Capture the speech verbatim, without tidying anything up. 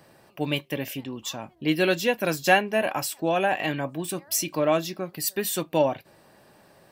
può mettere fiducia. L'ideologia transgender a scuola è un abuso psicologico che spesso porta